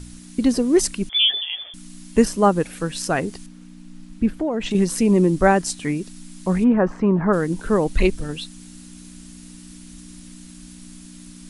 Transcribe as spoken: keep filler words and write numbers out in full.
It is a risky this love at first sight. Before she has seen him in Bradstreet, or he has seen her in curl papers.